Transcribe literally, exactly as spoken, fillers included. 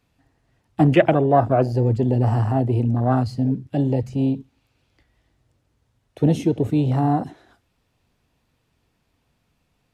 أن جعل الله عز وجل لها هذه المواسم التي تنشط فيها